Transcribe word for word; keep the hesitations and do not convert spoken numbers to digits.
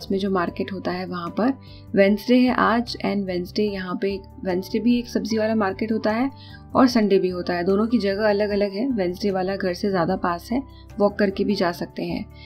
में जो मार्केट होता है वहाँ पर। वेंसडे है आज एंड वेंसडे यहाँ पे वेंसडे भी एक सब्जी वाला मार्केट होता है और संडे भी होता है। दोनों की जगह अलग अलग है। वेंसडे वाला घर से ज़्यादा पास है, वॉक करके भी जा सकते हैं।